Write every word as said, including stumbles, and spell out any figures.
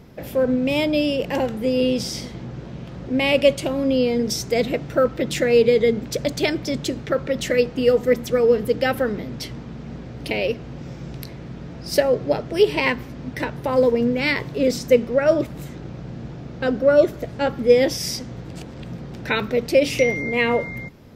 For many of these Magatonians that have perpetrated and attempted to perpetrate the overthrow of the government. Okay? So what we have following that is the growth, a growth of this competition. Now,